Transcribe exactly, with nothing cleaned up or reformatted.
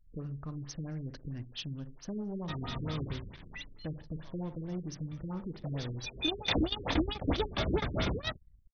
going from chariot connection with so large ladies that before the ladies undoubted marriage.